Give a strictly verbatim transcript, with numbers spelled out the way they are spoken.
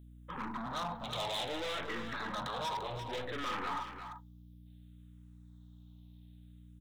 Honduras, Nicaragua, El Salvador o Guatemala.